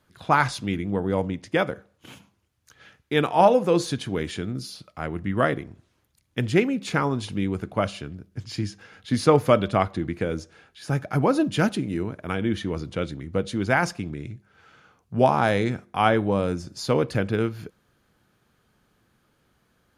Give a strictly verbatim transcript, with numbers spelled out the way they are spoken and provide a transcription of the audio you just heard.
class meeting where we all meet together. In all of those situations, I would be writing. And Jamie challenged me with a question. And she's she's so fun to talk to because she's like, I wasn't judging you. And I knew she wasn't judging me, but she was asking me why I was so attentive